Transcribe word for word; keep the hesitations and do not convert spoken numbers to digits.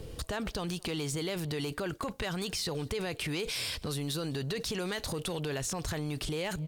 tandis que les élèves de l'école Copernic seront évacués dans une zone de deux kilomètres autour de la centrale nucléaire.